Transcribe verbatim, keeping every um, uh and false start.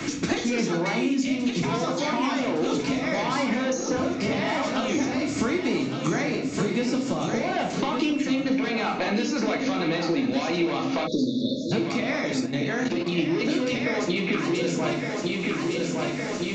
She is raising a candle by herself. Yeah, okay. Freebie, great. Free gives a fuck. What a fucking thing to bring up. And this is like fundamentally why you are fucking. Who cares, nigger? You literally thought you could win like you could win like you.